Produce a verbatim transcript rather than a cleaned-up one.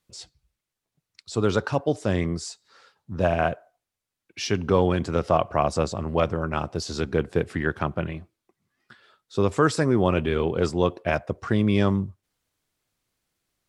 So there's a couple things that should go into the thought process on whether or not this is a good fit for your company. So the first thing we want to do is look at the premium